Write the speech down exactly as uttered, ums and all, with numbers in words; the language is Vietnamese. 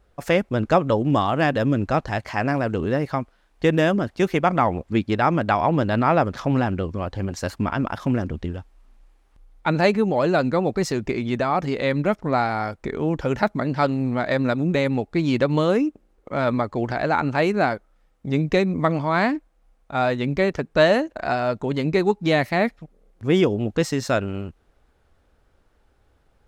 phép, mình có đủ mở ra để mình có thể khả năng làm được đấy hay không. Chứ nếu mà trước khi bắt đầu một việc gì đó mà đầu óc mình đã nói là mình không làm được rồi thì mình sẽ mãi mãi không làm được điều đó. Anh thấy cứ mỗi lần có một cái sự kiện gì đó thì em rất là kiểu thử thách bản thân, và em lại muốn đem một cái gì đó mới, à, mà cụ thể là anh thấy là những cái văn hóa, à, những cái thực tế à, của những cái quốc gia khác. Ví dụ một cái season